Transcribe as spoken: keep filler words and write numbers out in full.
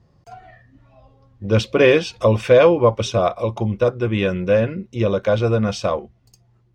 Després el feu va passar al comtat de Vianden i a la Casa de Nassau.